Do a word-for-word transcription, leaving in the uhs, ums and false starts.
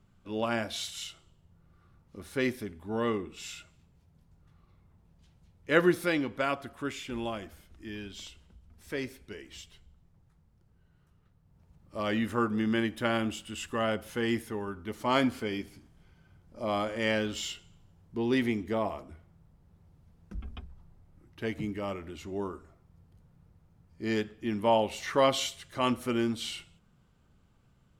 lasts, a faith that grows. Everything about the Christian life is faith-based. Uh, you've heard me many times describe faith or define faith uh, as believing God, taking God at His word. It involves trust, confidence,